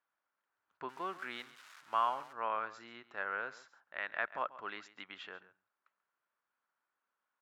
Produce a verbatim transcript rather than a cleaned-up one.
Punggol Green, Mount Rosie Terrace and Airport Police Division.